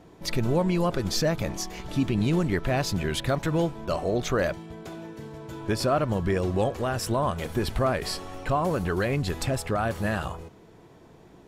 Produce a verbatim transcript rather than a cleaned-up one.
It can warm you up in seconds, keeping you and your passengers comfortable the whole trip. This automobile won't last long at this price. Call and arrange a test drive now.